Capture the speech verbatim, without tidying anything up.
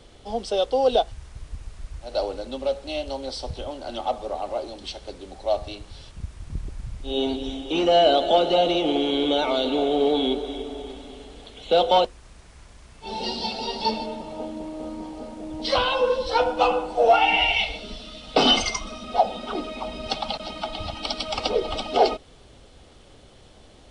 هم سيطول. هذا أولا. نمرة اثنين أنهم يستطيعون أن يعبروا عن رأيهم بشكل ديمقراطي إلى قدر معلوم. فقد